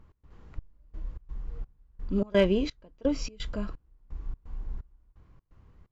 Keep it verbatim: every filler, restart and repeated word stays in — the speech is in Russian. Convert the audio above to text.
Муравьишка-трусишка.